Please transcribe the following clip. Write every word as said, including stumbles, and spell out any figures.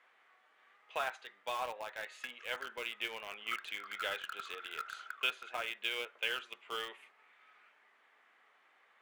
plastic bottle like I see everybody doing on YouTube, you guys are just idiots. This is how you do it. There's the proof.